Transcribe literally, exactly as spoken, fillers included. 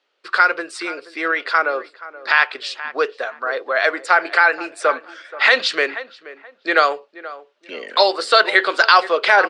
We've kind of been seeing Theory kind of packaged with them, right? Where every time he kind of needs some henchmen, you know, yeah. all of a sudden here comes the Alpha Academy